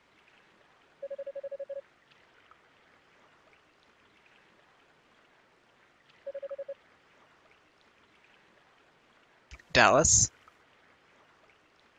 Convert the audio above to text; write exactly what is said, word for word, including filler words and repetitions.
Dallas.